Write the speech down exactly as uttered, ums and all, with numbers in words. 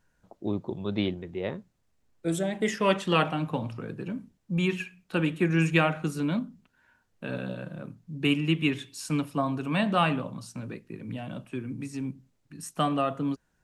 uygun mu değil mi diye. Özellikle şu açılardan kontrol ederim. Bir, tabii ki rüzgar hızının e, belli bir sınıflandırmaya dahil olmasını beklerim. Yani atıyorum bizim standartımız